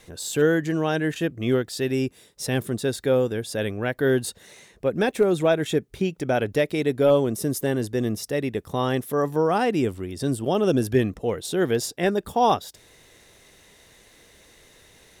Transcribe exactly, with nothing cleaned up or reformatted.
A surge in ridership, New York City, San Francisco, they're setting records. But Metro's ridership peaked about a decade ago and since then has been in steady decline for a variety of reasons. One of them has been poor service and the cost.